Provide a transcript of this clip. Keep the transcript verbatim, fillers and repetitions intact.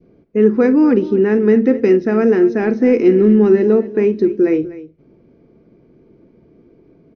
El juego originalmente pensaba lanzarse en un modelo pay to play.